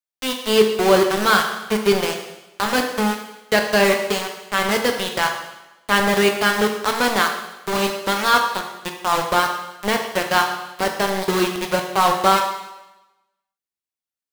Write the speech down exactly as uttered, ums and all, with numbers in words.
ꯁꯤꯒꯤ ꯕꯣꯜ ꯑꯃ ꯁꯤꯖꯤꯟꯅꯩ ꯑꯃꯁꯨꯡ ꯆꯀꯔꯁꯤꯡ ꯁꯥꯟꯅꯗꯕꯤꯗ ꯁꯥꯟꯅꯔꯣꯏ ꯀꯥꯡꯂꯨꯞ ꯑꯃꯅ ꯄꯣꯏꯟꯠ ꯃꯉꯥ ꯐꯪꯗ꯭ꯔꯤ ꯐꯥꯎꯕ ꯅꯠꯇ꯭ꯔꯒ ꯃꯇꯝ ꯂꯣꯏꯗ꯭ꯔꯤꯕ ꯐꯥꯎꯕ